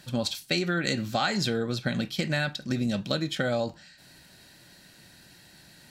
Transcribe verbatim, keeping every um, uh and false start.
His most favored advisor was apparently kidnapped, leaving a bloody trail